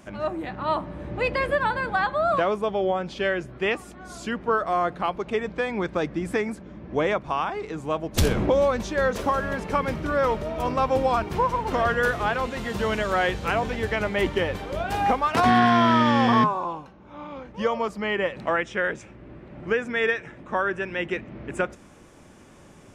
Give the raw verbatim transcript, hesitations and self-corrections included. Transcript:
Oh yeah, oh. Wait, there's another level? That was level one. Shares this super uh, complicated thing with like these things way up high is level two. Oh, and Shares, Carter is coming through on level one. Carter, I don't think you're doing it right. I don't think you're gonna make it. Come on, oh! You almost made it. All right, Shares, Liz made it, Carter didn't make it. It's up to